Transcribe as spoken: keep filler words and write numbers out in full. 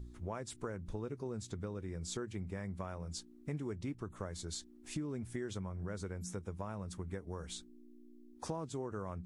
widespread political instability and surging gang violence, into a deeper crisis, fueling fears among residents that the violence would get worse. Claude's order on